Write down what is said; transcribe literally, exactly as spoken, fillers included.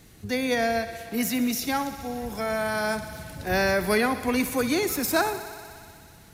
Des, euh, les émissions pour, euh, euh, voyons, pour les foyers, c'est ça?